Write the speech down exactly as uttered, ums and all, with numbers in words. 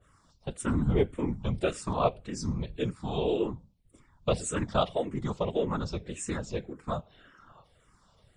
hat seinen Höhepunkt, und das so ab diesem Info, was ist ein Klartraum-Video von Roman, das wirklich sehr, sehr gut war.